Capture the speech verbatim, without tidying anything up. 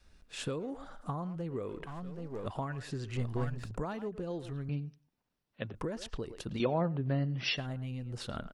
So on they rode, on they rode, the harnesses jingling, the bridle bells ringing, and the breastplates of the armed men shining in the sun.